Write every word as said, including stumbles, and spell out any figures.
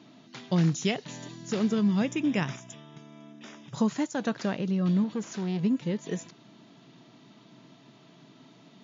Und jetzt zu unserem heutigen Gast. Professor Doktor Eleonore Zoe Winkels ist